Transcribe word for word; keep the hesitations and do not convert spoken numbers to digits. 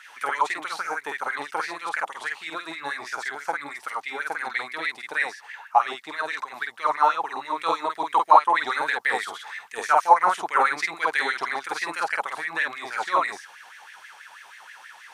También doscientos catorce kilos de indemnizaciones administrativas en el veinte veintitrés a víctimas del conflicto armado por un monto de uno punto cuatro billones de pesos. De esa forma superó en cincuenta y ocho mil trescientas catorce indemnizaciones.